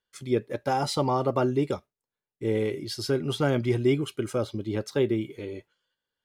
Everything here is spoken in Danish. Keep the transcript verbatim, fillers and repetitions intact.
fordi at, at der er så meget, der bare ligger øh, i sig selv. Nu snakker jeg om de her Lego-spil før, som er de her tre D øh,